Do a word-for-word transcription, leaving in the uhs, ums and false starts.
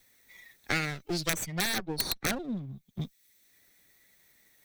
Ah, os vacinados, há um,